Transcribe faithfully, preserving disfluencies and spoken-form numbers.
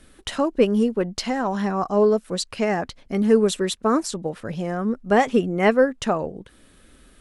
hoping he would tell how Olaf was kept and who was responsible for him, but he never told.